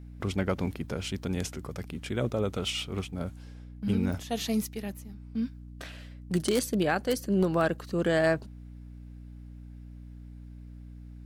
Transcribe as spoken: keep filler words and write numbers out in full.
różne gatunki też i to nie jest tylko taki chill-out, ale też różne inne. Mm, szersza inspiracja. Mm. Gdzie jestem ja? To jest ten numer, który